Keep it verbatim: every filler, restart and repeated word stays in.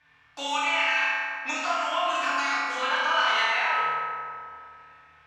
กูเนี่ยนะมึงต้องรู้ว่ามึงทำงานกับกูมาตั้งเท่าไหร่แล้ว